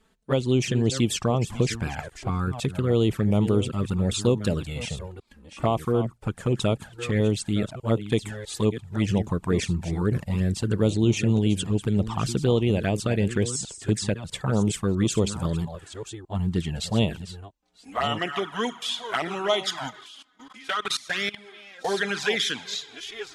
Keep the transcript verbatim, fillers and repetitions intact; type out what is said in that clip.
The resolution received strong pushback, particularly from members of the North Slope delegation. Crawford Pakotuk chairs the Arctic Slope Regional Corporation Board and said the resolution leaves open the possibility that outside interests could set the terms for resource development on indigenous lands. Environmental groups, animal rights groups, these are the same organizations.